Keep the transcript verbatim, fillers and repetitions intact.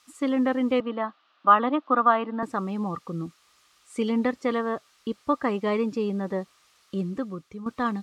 സിലിണ്ടറിൻ്റെ വില വളരെ കുറവായിരുന്ന സമയം ഓർക്കുന്നു. സിലിണ്ടർ ചെലവ് ഇപ്പോൾ കൈകാര്യം ചെയ്യുന്നത് എന്ത് ബുദ്ധിമുട്ടാണ്.